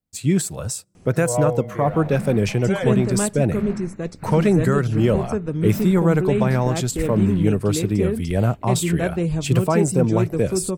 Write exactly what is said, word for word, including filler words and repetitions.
is useless, but that's not the proper definition according to Spenning. Quoting Gerd Müller, a theoretical biologist from the University of Vienna, Austria, she defines them like this.